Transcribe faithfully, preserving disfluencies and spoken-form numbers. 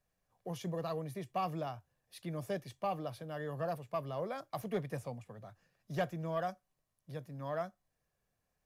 ο συμπρωταγωνιστής Παύλα, σκηνοθέτης Παύλα, σεναριογράφος Παύλα όλα, αφού του επιτεθώ όμως πρώτα. Για την ώρα, για την ώρα,